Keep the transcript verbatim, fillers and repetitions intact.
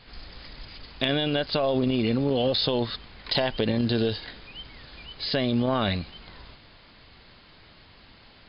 And then that's all we need. And we'll also tap it into the same line.